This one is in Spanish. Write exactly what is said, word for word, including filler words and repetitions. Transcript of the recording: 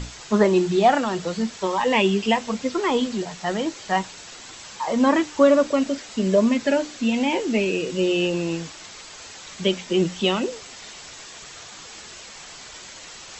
pues en invierno, entonces toda la isla, porque es una isla, ¿sabes? O sea, no recuerdo cuántos kilómetros tiene de, de, de extensión.